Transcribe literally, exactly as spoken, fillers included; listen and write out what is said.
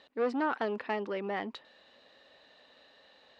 It was not unkindly meant.